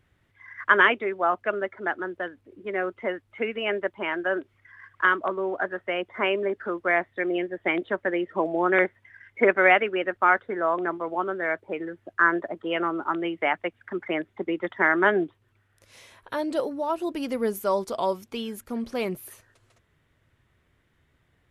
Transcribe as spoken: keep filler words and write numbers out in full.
And I do welcome the commitment that, you know, to, to the independents, um, although, as I say, timely progress remains essential for these homeowners who have already waited far too long, number one, on their appeals and, again, on, on these ethics complaints to be determined. And what will be the result of these complaints?